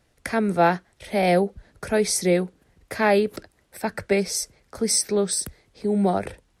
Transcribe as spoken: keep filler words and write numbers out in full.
camfa, rhew, croesryw, caib, ffacbys, clustlws, hiwmor.